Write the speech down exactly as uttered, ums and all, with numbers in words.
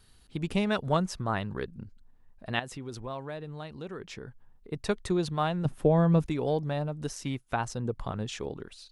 He became at once mind-ridden, and as he was well read in light literature, it took to his mind the form of the old man of the sea fastened upon his shoulders.